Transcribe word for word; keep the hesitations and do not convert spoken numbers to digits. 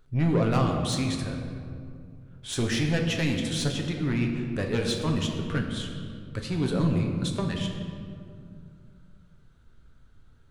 New alarm seized her. So she had changed to such a degree that it astonished the prince, but he was only astonished.